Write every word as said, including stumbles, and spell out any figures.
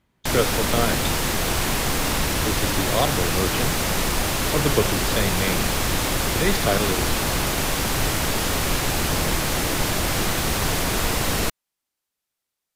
Stressful Times. This is the audible version of the book of the same name. Today's title is